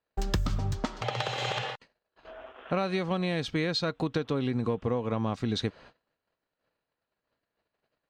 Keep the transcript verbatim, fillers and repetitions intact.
Ραδιοφωνία ες μπι ες, ακούτε το ελληνικό πρόγραμμα, φίλες και